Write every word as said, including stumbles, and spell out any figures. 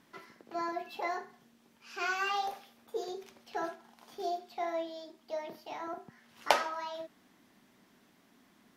Bonjour. Hi, teacher, teacher, yourself. How are you?